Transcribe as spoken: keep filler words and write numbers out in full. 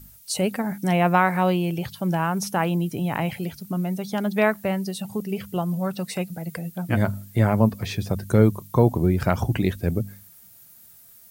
Zeker. Nou ja, waar haal je je licht vandaan? Sta je niet in je eigen licht op het moment dat je aan het werk bent? Dus een goed lichtplan hoort ook zeker bij de keuken. Ja, ja, ja, want als je staat te keuken, koken wil je graag goed licht hebben.